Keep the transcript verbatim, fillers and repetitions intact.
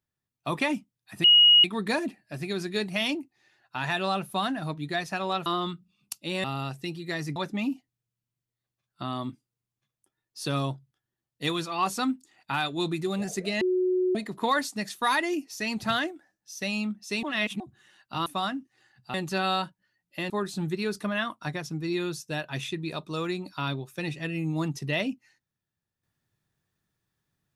Okay. I think, I think we're good. I think it was a good hang. I had a lot of fun. I hope you guys had a lot of fun. Um, and uh, thank you guys again with me. Um, so it was awesome. Uh, we'll be doing this again week, of course, next Friday, same time, same, same national, uh, fun. And, uh, and for some videos coming out, I got some videos that I should be uploading. I will finish editing one today.